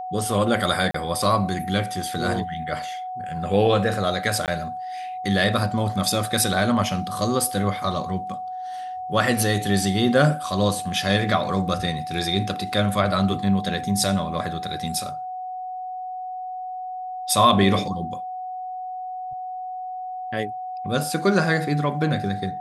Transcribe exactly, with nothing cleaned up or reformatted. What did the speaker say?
بص هقول لك على حاجه، هو صعب جلاكتيوس في الاهلي ما ينجحش لان هو داخل على كاس عالم. اللعيبه هتموت نفسها في كاس العالم عشان تخلص تروح على اوروبا. واحد زي تريزيجيه ده خلاص مش هيرجع اوروبا تاني. تريزيجيه انت بتتكلم في واحد عنده اتنين وتلاتين سنه ولا واحد وتلاتين سنه، صعب يروح اوروبا. ايوه. بس كل حاجه في ايد ربنا كده كده.